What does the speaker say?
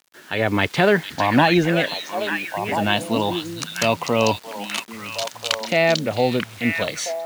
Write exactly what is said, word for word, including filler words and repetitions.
I got my tether. Well, I'm not using it. It's a nice little Velcro tab to hold it in place.